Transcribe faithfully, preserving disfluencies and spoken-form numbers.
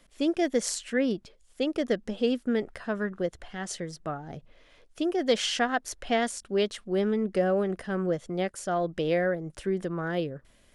Think of the street. Think of the pavement covered with passers-by. Think of the shops past which women go and come with necks all bare and through the mire.